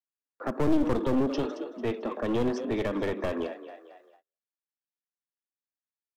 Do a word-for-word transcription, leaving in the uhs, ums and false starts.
Japón importó muchos de estos cañones de Gran Bretaña.